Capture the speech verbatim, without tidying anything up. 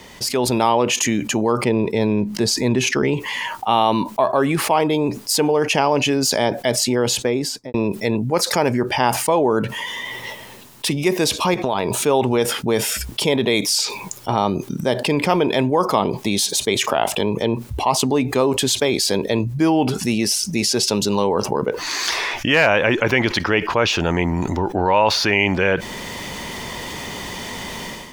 skills and knowledge to to work in, in this industry. Um, are, are you finding similar challenges at, at Sierra Space? And, and what's kind of your path forward to get this pipeline filled with with candidates um, that can come and, and work on these spacecraft and, and possibly go to space and, and build these these systems in low Earth orbit? Yeah, I, I think it's a great question. I mean, we're, we're all seeing that